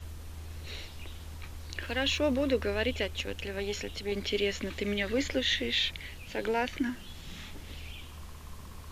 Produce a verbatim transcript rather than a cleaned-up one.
Хорошо, буду говорить отчетливо, если тебе интересно. Ты меня выслушаешь. Согласна?